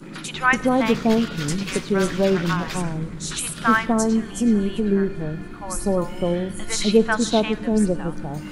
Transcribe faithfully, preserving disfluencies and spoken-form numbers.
She tried, she tried to thank him, but she was waving her eyes. She signed to me to leave her, poor soul, as if she felt ashamed of herself.